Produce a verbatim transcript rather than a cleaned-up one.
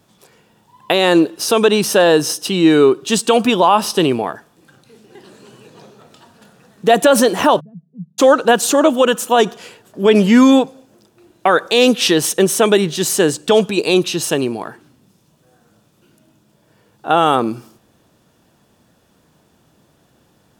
and somebody says to you, just don't be lost anymore. That doesn't help. Sort, that's sort of what it's like when you are anxious and somebody just says, don't be anxious anymore. Um,